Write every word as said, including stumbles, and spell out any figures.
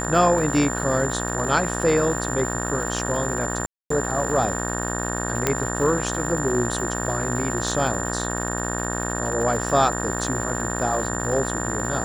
No, indeed, Carnes. When I failed to make the current strong enough to kill it outright, I made the first of the moves which bind me to silence. Although I thought that two hundred thousand volts would be enough.